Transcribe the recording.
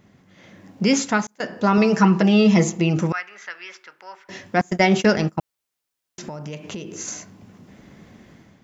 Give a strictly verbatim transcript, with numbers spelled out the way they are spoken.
This trusted plumbing company has been providing service to both residential and commercial for decades.